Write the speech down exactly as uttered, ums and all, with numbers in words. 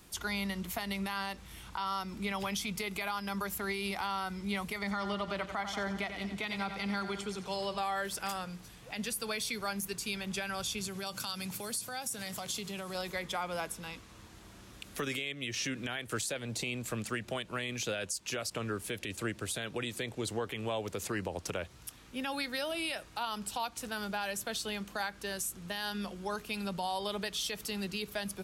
screen and defending that. Um, you know, when she did get on number three, um, you know, giving her a little bit of pressure and get, getting up in her, which was a goal of ours. Um, and just the way she runs the team in general, she's a real calming force for us, and I thought she did a really great job of that tonight. For the game, you shoot nine for seventeen from three-point range. So that's just under fifty-three percent. What do you think was working well with the three ball today? You know, we really um, talked to them about it, especially in practice, them working the ball a little bit, shifting the defense